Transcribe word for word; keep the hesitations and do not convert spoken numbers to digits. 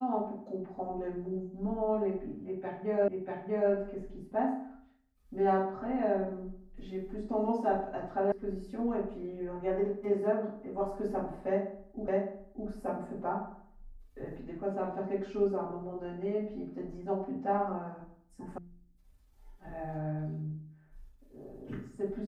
hein, pour comprendre les mouvements, les, les périodes, les périodes, qu'est-ce qui se passe. Mais après, euh, j'ai plus tendance à, à travailler l'exposition et puis regarder les œuvres et voir ce que ça me fait, ou, ou ça me fait pas. Et puis des fois, ça va me faire quelque chose à un moment donné, puis peut-être dix ans plus tard, euh, ça me fait... Euh, c'est plus